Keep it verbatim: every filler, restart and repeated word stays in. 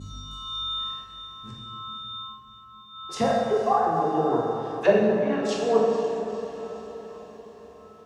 Testify the Lord that henceforth